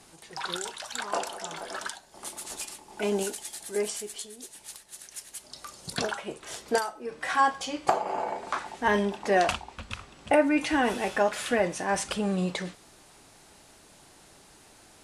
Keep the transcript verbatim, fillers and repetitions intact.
to do any recipe. Okay, now you cut it, and uh, every time I got friends asking me to